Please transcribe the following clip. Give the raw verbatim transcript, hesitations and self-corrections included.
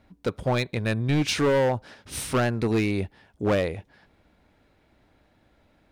the point in a neutral, friendly way.